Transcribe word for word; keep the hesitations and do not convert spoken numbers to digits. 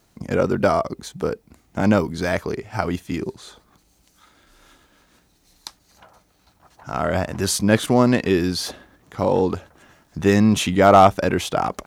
at other dogs, but I know exactly how he feels. All right, this next one is called Then She Got Off at Her Stop.